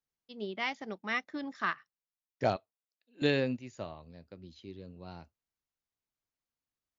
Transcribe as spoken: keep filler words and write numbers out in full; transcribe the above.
ที่นี้ได้สนุกมากขึ้นค่ะกับเรื่องที่สองเนี่ยก็มีชื่อเรื่องว่า